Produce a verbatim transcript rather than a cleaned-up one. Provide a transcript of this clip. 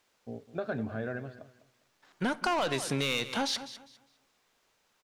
中にも入られました？中はですね、確